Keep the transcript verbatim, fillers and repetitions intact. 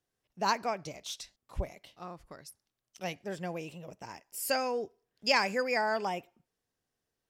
That got ditched quick. Oh, of course. Like, there's no way you can go with that. So, yeah, here we are, like,